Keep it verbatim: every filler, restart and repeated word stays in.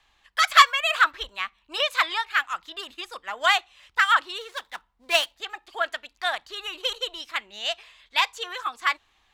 ก็ฉันไม่ได้ทำผิดไงนี่ฉันเลือกทางออกที่ดีที่สุดแล้วเว้ยทางออกที่ดีที่สุดกับเด็กที่มันควรจะไปเกิดที่ดีที่ที่ดีขนาดนี้และชีวิตของฉัน